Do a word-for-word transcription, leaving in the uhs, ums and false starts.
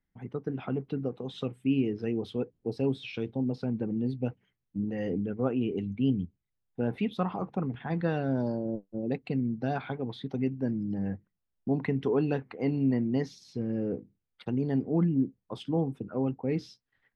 المحيطات اللي حواليه بتبدأ تأثر فيه زي وسو- وساوس الشيطان مثلا، ده بالنسبة ل- للرأي الديني. ففي بصراحة أكتر من حاجة، لكن ده حاجة بسيطة جدا. ممكن تقول لك إن الناس، خلينا نقول أصلهم في الأول كويس،